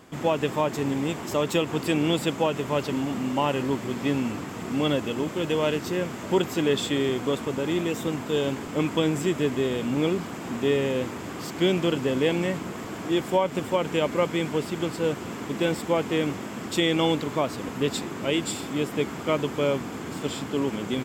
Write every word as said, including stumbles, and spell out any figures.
Nu poate face nimic, sau cel puțin nu se poate face mare lucru din mână de lucru, deoarece curțile și gospodăriile sunt împânzite de mâl, de scânduri, de lemne. E foarte, foarte aproape imposibil să putem scoate ce e înăuntru caselor. Deci aici este ca după sfârșitul lumii.